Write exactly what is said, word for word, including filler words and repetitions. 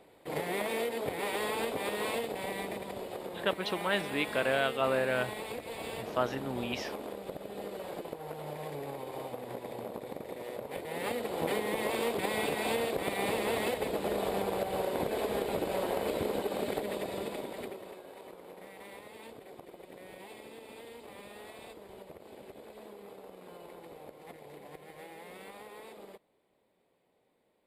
Acho que a pessoa mais vê, cara, é a galera fazendo isso.